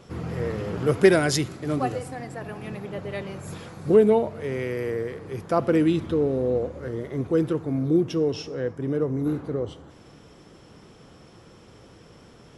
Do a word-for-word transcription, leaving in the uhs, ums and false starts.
eh, lo esperan allí, en Honduras. ¿Cuáles son esas reuniones bilaterales? Bueno, eh, está previsto eh, encuentros con muchos eh, primeros ministros